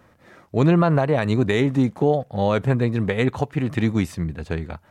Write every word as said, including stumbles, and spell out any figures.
오늘만 날이 아니고 내일도 있고 어, 에프엠 댕지는 매일 커피를 드리고 있습니다. 저희가.